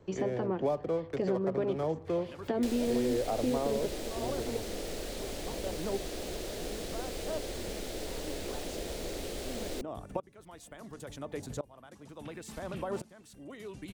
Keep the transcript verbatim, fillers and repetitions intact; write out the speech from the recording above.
y Santa Marta, eh, cuatro que, que son muy bonitos. Un auto, también eh, armados. Not, but because my spam protection updates itself automatically to the latest spam and virus attempts, we'll be